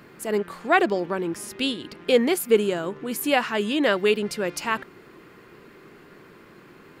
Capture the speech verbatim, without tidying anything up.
It's an incredible running speed. In this video, we see a hyena waiting to attack